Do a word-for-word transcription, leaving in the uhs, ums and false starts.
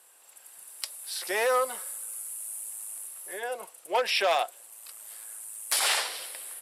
Scan, and one shot.